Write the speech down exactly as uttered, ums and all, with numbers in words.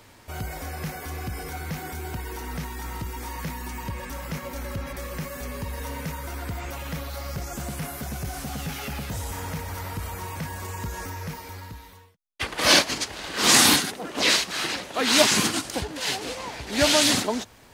아, 이거, 위험한 정신.